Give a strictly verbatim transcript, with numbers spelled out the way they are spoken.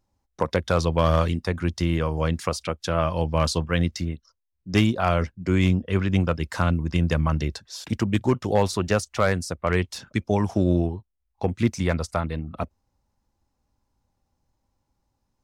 protectors of our integrity, of our infrastructure, of our sovereignty, they are doing everything that they can within their mandate. It would be good to also just try and separate people who completely understand and